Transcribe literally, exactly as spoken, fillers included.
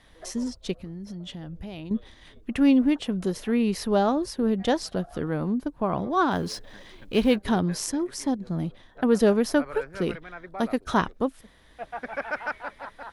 chickens, and champagne, between which of the three swells who had just left the room the quarrel was. It had come so suddenly, and was over so quickly, like a clap of